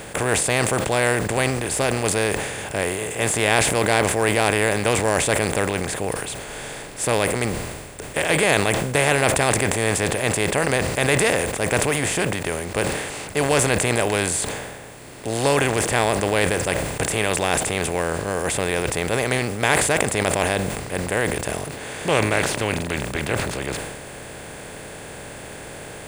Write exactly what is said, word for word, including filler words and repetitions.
career Stanford player. Dwayne Sutton was a, a N C Asheville guy before he got here, and those were our second and third leading scorers. So, like, I mean, again, like, they had enough talent to get to the N C A A tournament, and they did. Like, that's what you should be doing. But it wasn't a team that was loaded with talent the way that, like, Pitino's last teams were, or, or some of the other teams. I think, I mean, Mac's second team, I thought, had, had very good talent. Well, Mac's doing a big, big difference, I guess.